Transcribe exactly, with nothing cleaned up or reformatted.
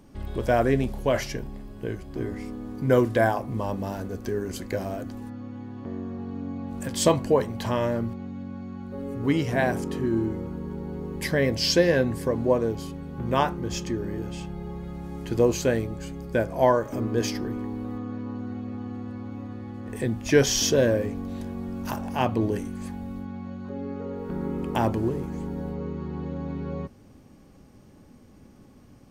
Without any question, there's, there's no doubt in my mind that there is a God. At some point in time, we have to transcend from what is not mysterious to those things that are a mystery. And just say, I, I believe. I believe.